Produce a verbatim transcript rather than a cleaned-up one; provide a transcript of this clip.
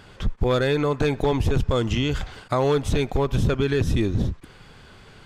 porém não tem como se expandir aonde se encontram estabelecidos.